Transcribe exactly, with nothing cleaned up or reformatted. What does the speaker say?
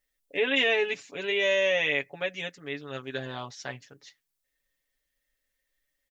Ele é, ele, ele é comediante mesmo na vida real, Seinfeld.